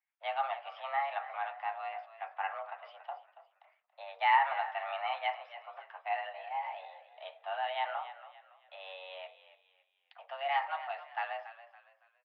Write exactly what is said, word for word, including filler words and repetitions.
Llego a mi oficina y lo primero que hago es prepararme un cafecito. Y ya me lo terminé, ya se puso el café del día y, y todavía no. Y, y tú dirás, no, pues tal vez